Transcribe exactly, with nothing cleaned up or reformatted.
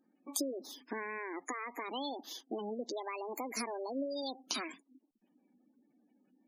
थी। हाँ का करे नहीं बिटिया वाले का घरों नहीं था।